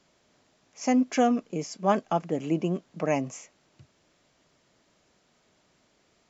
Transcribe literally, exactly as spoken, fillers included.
Centrum IS one of The leading brands